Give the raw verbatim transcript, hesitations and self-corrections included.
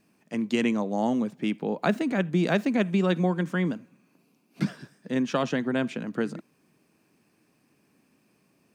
and getting along with people, I think I'd be I think I'd be like Morgan Freeman in Shawshank Redemption in prison.